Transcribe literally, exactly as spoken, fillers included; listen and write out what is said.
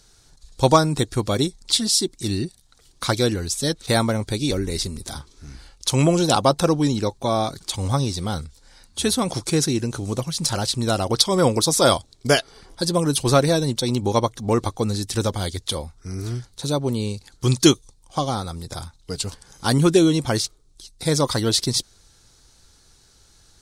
법안 대표 발의 칠십일, 가결 열셋, 대안 발령팩이 열네입니다. 음. 정몽준의 아바타로 보이는 이력과 정황이지만 최소한 국회에서 일은 그분보다 훨씬 잘하십니다라고 처음에 원고를 썼어요. 네. 하지만 그래도 조사를 해야 하는 입장이니 뭐가 바, 뭘 바꿨는지 들여다봐야겠죠. 음. 찾아보니 문득 화가 납니다. 왜죠? 안효대 의원이 발의해서 가결시킨